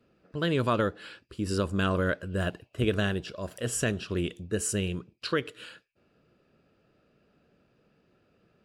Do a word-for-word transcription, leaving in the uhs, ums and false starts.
plenty of other pieces of malware that take advantage of essentially the same trick.